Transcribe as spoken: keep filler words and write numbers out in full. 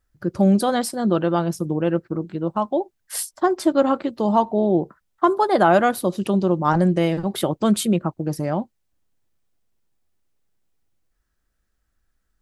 그 동전을 쓰는 노래방에서 노래를 부르기도 하고 산책을 하기도 하고 한 번에 나열할 수 없을 정도로 많은데 혹시 어떤 취미 갖고 계세요?